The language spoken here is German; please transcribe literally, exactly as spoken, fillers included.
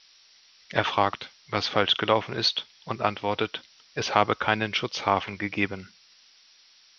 Er fragt, was falsch gelaufen ist, und antwortet, es habe keinen Schutzhafen gegeben.